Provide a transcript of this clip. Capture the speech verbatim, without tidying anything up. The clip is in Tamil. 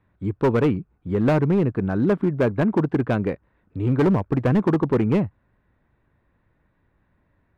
இப்போ வரை எல்லாருமே எனக்கு நல்ல ஃபீட்பேக் தான் கொடுத்திருக்காங்க. நீங்களும் அப்படித்தானே கொடுக்க போறீங்க?